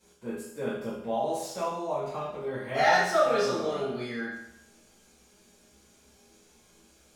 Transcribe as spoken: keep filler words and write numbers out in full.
the, the, the ball stubble on top of their head. That's always a little weird.